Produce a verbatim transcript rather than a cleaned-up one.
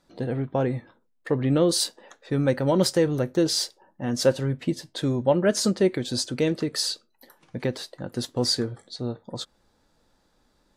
that everybody probably knows. If you make a monostable like this and set the repeater to one redstone tick, which is two game ticks, you get yeah, this pulse here. So also